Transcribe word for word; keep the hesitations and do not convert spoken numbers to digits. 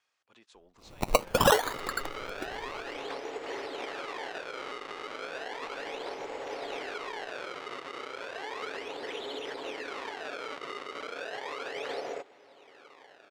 but it's all the same.